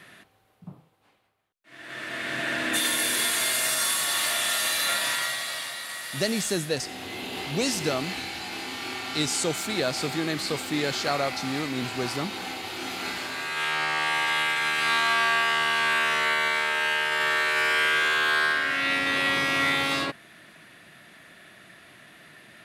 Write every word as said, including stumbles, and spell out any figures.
Then he says this, wisdom is Sophia. So if your name's Sophia, shout out to you. It means wisdom.